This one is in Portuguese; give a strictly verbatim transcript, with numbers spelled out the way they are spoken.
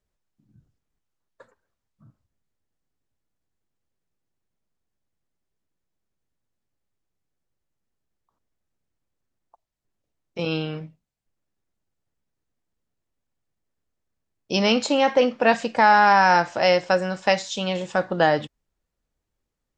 Sim. E nem tinha tempo pra ficar é, fazendo festinhas de faculdade.